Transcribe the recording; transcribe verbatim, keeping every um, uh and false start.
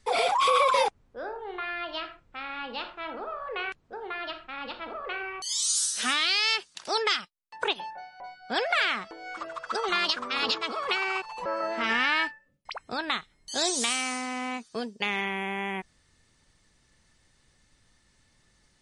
Una, una, una.